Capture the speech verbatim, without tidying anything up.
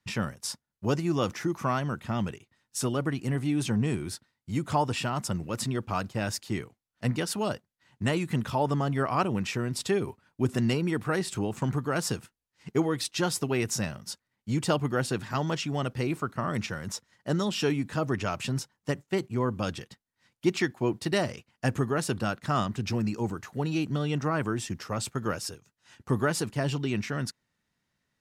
Insurance. Whether you love true crime or comedy, celebrity interviews or news, you call the shots on what's in your podcast queue. And guess what? Now you can call them on your auto insurance too with the Name Your Price tool from Progressive. It works just the way it sounds. You tell Progressive how much you want to pay for car insurance, and they'll show you coverage options that fit your budget. Get your quote today at Progressive dot com to join the over twenty-eight million drivers who trust Progressive. Progressive Casualty Insurance.